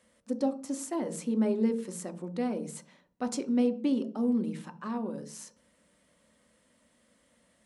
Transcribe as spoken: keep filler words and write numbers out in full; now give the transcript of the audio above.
The doctor says he may live for several days, but it may be only for hours.